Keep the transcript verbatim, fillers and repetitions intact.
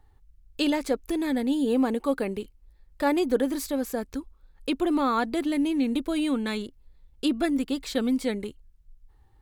ఇలా చెప్తున్నానని ఏం అనుకోకండి, కానీ దురదృష్టవశాత్తు ఇప్పుడు మా ఆర్డర్లన్నీ నిండిపోయి ఉన్నాయి. ఇబ్బందికి క్షమించండి.